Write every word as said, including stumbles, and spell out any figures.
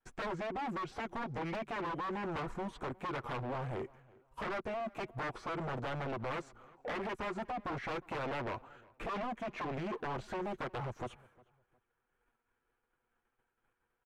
تہذیبی ورثے کو دلی کے لوگوں نے محفوظ کر کے رکھا ہوا ہے۔ خواتین کک باکسر، مردانہ لباس اور حفاظتی پوشاک کے علاوہ کھیلوں کی چولی اور سینے کا تحفظ